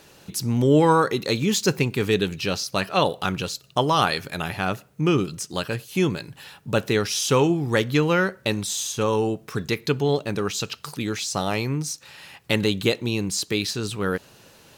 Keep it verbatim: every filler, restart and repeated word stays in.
It's more, it, I used to think of it of just like, oh, I'm just alive and I have moods like a human, but they're so regular and so predictable and there are such clear signs and they get me in spaces where